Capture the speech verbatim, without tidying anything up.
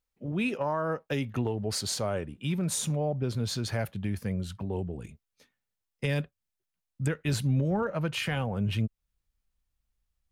we are a global society. Even small businesses have to do things globally. And there is more of a challenge in